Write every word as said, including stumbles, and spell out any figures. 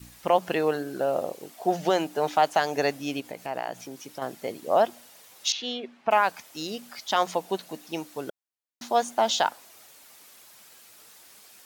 propriul uh, cuvânt în fața îngrădirii pe care a simțit-o anterior și, practic, ce am făcut cu timpul a fost așa.